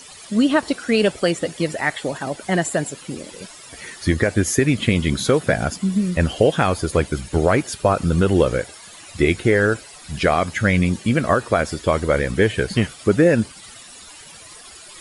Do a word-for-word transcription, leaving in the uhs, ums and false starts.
We have to create a place that gives actual help and a sense of community. So you've got this city changing so fast, mm-hmm. and Hull House is like this bright spot in the middle of it. Daycare, job training, even art classes talk about ambitious. Yeah. But then